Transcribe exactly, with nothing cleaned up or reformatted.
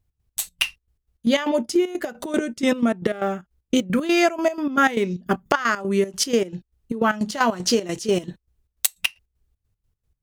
Yamo tye ka kodo tin mada idwiro me mail apar wiye acel i wang cawa acel acel.